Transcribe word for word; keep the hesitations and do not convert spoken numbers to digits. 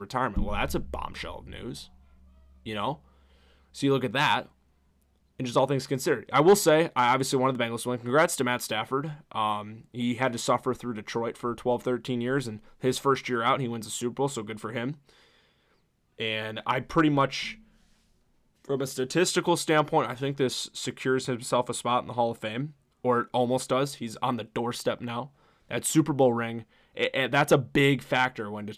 retirement. Well, that's a bombshell of news, you know? So you look at that, and just all things considered. I will say, I obviously wanted the Bengals to win. Congrats to Matt Stafford. Um, he had to suffer through Detroit for twelve, thirteen years, and his first year out, he wins the Super Bowl, so good for him. And I pretty much, from a statistical standpoint, I think this secures himself a spot in the Hall of Fame, or it almost does. He's on the doorstep now. That Super Bowl ring, it, it, that's a big factor when de-